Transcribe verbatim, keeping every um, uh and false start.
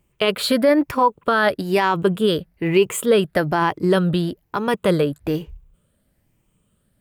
Accident ꯊꯣꯛꯄ ꯌꯥꯕꯒꯤ risk ꯂꯩꯇꯕ ꯂꯝꯕꯤ ꯑꯃꯠꯇ ꯂꯩꯇꯦ꯫